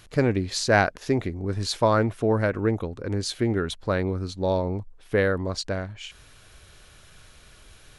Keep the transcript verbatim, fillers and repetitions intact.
Kennedy sat thinking, with his fine forehead wrinkled and his fingers playing with his long, fair mustache.